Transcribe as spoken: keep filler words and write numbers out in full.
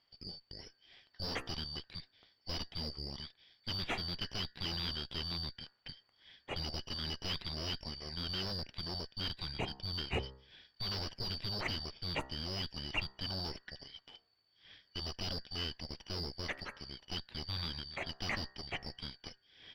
puhui. Haasterimmekin vartiovuori, ja miksi niitä kaikkia lieneekään nimitetty. Sillä vaikka niillä kaikilla aikoinaan lienee ollutkin omat merkilliset nimensä, niin ovat kuitenkin useimmat niistä jo aikoja sitten unohtuneita. Nämä tarut näet ovat kauan vastustaneet kaikkia viljenemis- ja tasoittamiskokeita,